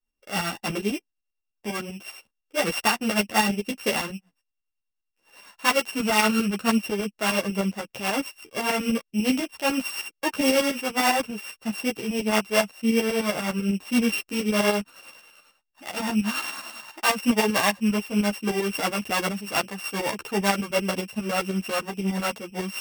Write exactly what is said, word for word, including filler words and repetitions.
äh, Emily. Und ja, wir starten direkt rein. Wie geht's dir an? Hallo zusammen, willkommen zurück bei unserem Podcast. Ähm, mir geht's ganz okay soweit. Es passiert irgendwie gerade sehr viel. Ähm, viele Spiele. Ähm, außenrum auch ein bisschen was los, aber ich glaube, das ist einfach so, Oktober, November, Dezember sind so, wo die Monate, wo es